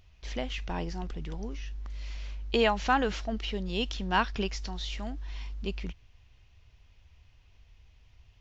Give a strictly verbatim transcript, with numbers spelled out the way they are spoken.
flèche, par exemple du rouge. Et enfin le front pionnier qui marque l'extension des cultures.